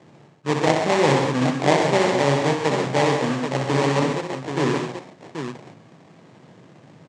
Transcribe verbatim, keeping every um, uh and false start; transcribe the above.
The declaration also urges the resolving of the Olympic Peace.